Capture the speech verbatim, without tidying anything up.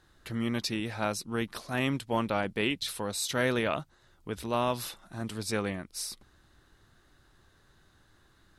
community has reclaimed Bondi Beach for Australia with love and resilience.